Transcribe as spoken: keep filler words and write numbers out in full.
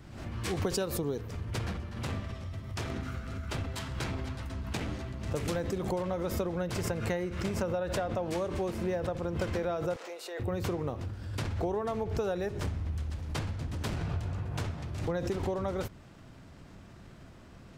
उपचार सुरू आहेत। तर पुण्यातील कोरोनाग्रस्त रुग्णांची संख्या ही तीस हजाराच्या आता वर पोहोचली। आतापर्यंत तेरा हजार तीनशे एकोणीस रुग्ण कोरोनामुक्त झालेत। पुण्यातील कोरोनाग्रस्त